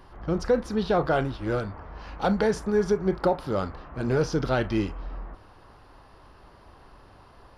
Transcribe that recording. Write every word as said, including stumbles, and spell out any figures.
Sonst kannst du mich auch gar nicht hören. Am besten ist es mit Kopfhörern, dann hörst du drei D.